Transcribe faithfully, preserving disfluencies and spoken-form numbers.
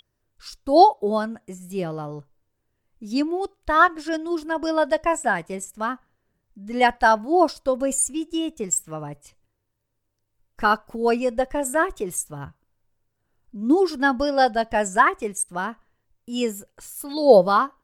Что он сделал? Ему также нужно было доказательство для того, чтобы свидетельствовать. Какое доказательство? Нужно было доказательство из слова